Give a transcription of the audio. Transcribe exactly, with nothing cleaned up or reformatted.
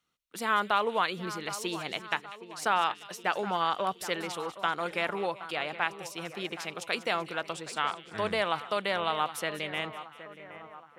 sehän antaa luvan ihmisille siihen, että saa sitä omaa lapsellisuuttaan oikein ruokkia ja päästä siihen fiilikseen, koska itse on kyllä tosissaan todella, todella lapsellinen.